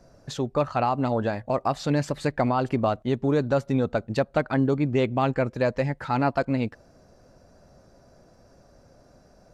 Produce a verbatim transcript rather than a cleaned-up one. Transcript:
सूखकर खराब ना हो जाए। और अब सुने सबसे कमाल की बात, ये पूरे दस दिनों तक जब तक अंडों की देखभाल करते रहते हैं खाना तक नहीं